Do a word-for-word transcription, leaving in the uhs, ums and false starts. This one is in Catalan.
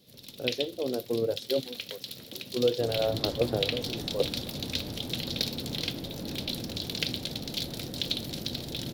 Presenta una coloració molt fosca, un color general marró negrós uniforme.